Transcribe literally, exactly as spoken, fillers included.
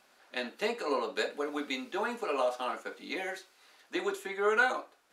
and think a little bit what we've been doing for the last one hundred fifty years, they would figure it out.